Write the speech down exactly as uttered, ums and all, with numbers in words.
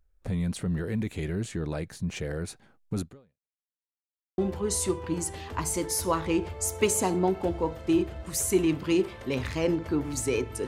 Opinions from your indicators, your likes and shares, was brilliant. Nombreuses surprises à cette soirée spécialement concoctée pour célébrer les reines que vous êtes.